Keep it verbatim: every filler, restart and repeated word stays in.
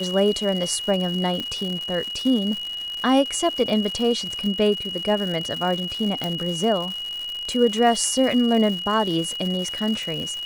Later in the spring of nineteen thirteen, I accepted invitations conveyed through the governments of Argentina and Brazil to address certain learned bodies in these countries